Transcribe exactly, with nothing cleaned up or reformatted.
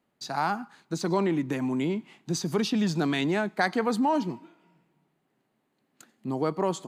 да са гонили демони, да са вършили знамения. Как е възможно? Много е просто.